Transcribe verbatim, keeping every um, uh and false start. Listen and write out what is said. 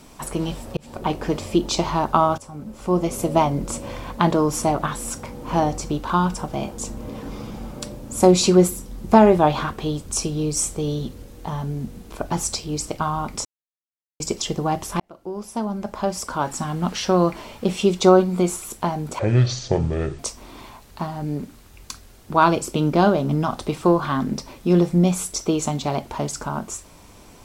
asking if, if I could feature her art on for this event and also ask her to be part of it. So she was very, very happy to use the um, for us to use the art. Used it through the website, but also on the postcards. Now, I'm not sure if you've joined this um, Telesummit um, while it's been going and not beforehand. You'll have missed these angelic postcards.